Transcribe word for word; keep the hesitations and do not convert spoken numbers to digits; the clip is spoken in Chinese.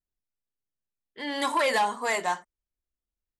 嗯，会的，会的。